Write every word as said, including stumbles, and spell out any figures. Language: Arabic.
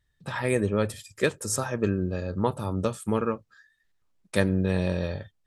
ده حاجة دلوقتي افتكرت صاحب ال- المطعم ده في مرة كان